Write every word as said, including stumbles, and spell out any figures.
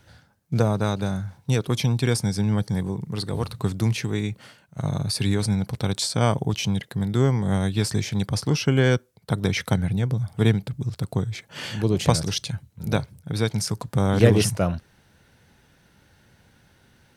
Да, да, да. Нет, очень интересный, занимательный был разговор, такой вдумчивый, а, серьезный на полтора часа. Очень рекомендуем. А, Если еще не послушали, тогда еще камер не было. Время-то было такое еще. Буду очень рад. Послушайте. Да, обязательно ссылку Я весь положим. там.